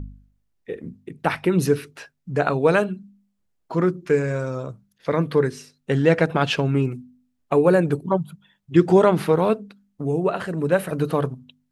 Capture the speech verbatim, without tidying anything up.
التحكيم زفت ده اولا. كرة آه، فران توريس اللي هي كانت مع تشاوميني. اولا دي كرة دي كرة انفراد، وهو اخر مدافع، دي طرد.